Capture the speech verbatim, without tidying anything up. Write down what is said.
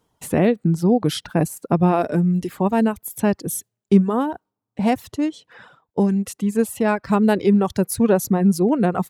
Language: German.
Selten so gestresst, aber, ähm, die Vorweihnachtszeit ist immer heftig und dieses Jahr kam dann eben noch dazu, dass mein Sohn dann auf